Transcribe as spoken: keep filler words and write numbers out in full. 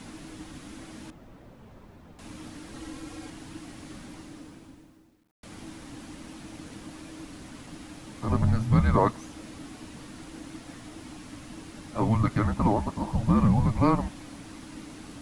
انا بالنسبه لي العكس، اقول لك يعني انت لو عندك اخ صغير يقول لك لا